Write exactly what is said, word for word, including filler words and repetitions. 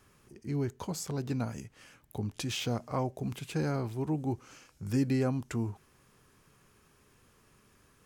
iwe kosa la jinai kumtisha au kumchochea vurugu dhidi ya mtu